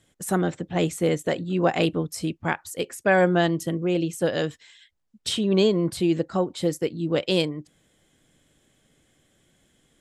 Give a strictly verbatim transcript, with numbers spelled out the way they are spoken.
some of the places that you were able to perhaps experiment and really sort of tune in to the cultures that you were in?